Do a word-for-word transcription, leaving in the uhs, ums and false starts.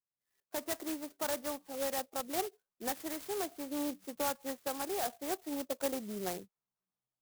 Хотя кризис породил целый ряд проблем, наша решимость изменить ситуацию в Сомали остается непоколебимой.